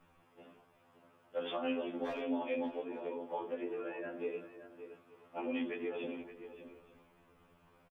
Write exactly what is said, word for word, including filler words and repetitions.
Personale del quale hemos podido comportar y de la namun impedidos